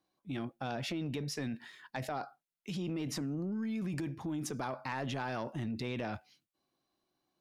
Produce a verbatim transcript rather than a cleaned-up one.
you know, uh, Shane Gibson, I thought he made some really good points about agile and data.